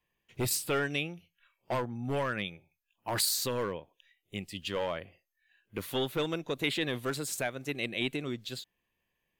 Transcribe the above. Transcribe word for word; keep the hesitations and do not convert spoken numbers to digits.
He's turning our mourning, our sorrow, into joy. The fulfillment quotation in verses seventeen and eighteen we just